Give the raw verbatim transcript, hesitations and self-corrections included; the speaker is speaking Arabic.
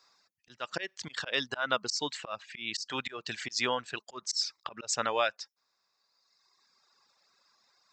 التقيت ميخائيل دانا بالصدفة في استوديو تلفزيون في القدس قبل سنوات.